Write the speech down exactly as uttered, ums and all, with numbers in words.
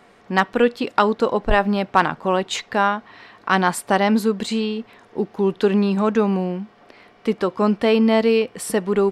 naproti autoopravně pana Kolečka a na Starém Zubří u Kulturního domu. Tyto kontejnery se budou